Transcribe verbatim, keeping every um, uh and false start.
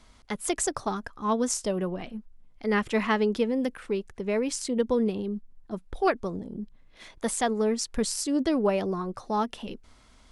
At six o'clock, all was stowed away, and after having given the creek the very suitable name of Port Balloon, the settlers pursued their way along Claw Cape.